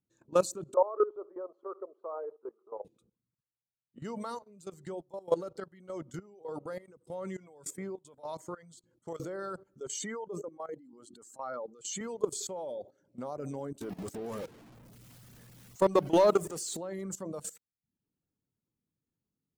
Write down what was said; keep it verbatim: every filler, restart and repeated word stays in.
lest the daughters of the uncircumcised exult. You mountains of Gilboa, let there be no dew or rain upon you, nor fields of offerings, for there the shield of the mighty was defiled, the shield of Saul not anointed with oil. From the blood of the slain, from the